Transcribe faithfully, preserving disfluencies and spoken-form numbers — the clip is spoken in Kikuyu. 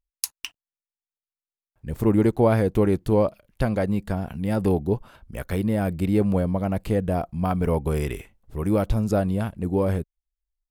Nĩ bũrũri ũrĩkũ wahetwo rĩtwa Tanganyika nĩ athũngũ mĩaka-inĩ ya ngiri ĩmwe magana kenda ma mĩrongo ĩrĩ. Bũrũri wa Tanzania nĩguo wahetwo